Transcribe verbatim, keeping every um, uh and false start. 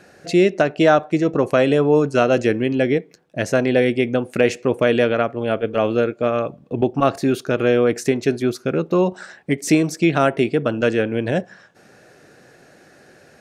चाहिए ताकि आपकी जो प्रोफाइल है वो ज़्यादा जेन्युइन लगे, ऐसा नहीं लगे कि एकदम फ्रेश प्रोफाइल है। अगर आप लोग यहाँ पे ब्राउज़र का बुकमार्क्स यूज़ कर रहे हो, एक्सटेंशंस यूज़ कर रहे हो, तो इट सीम्स कि हाँ ठीक है, बंदा जेन्युइन है।